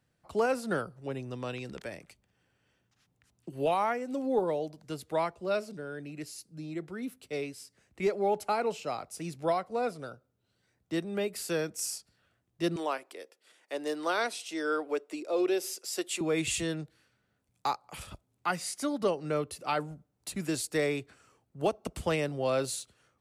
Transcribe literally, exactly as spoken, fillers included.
Lesnar winning the Money in the Bank. Why in the world does Brock Lesnar need a, need a briefcase to get world title shots? He's Brock Lesnar. Didn't make sense. Didn't like it. And then last year with the Otis situation, I, I still don't know to, I, to this day what the plan was.